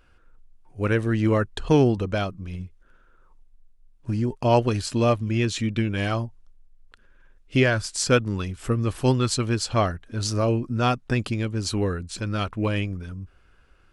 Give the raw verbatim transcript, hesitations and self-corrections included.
Whatever you are told about me, will you always love me as you do now?" He asked suddenly, from the fullness of his heart, as though not thinking of his words and not weighing them.